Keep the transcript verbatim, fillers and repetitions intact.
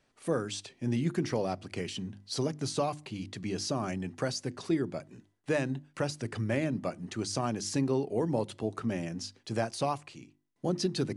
First, in the UControl application, select the soft key to be assigned and press the Clear button. Then, press the Command button to assign a single or multiple commands to that soft key. Once into the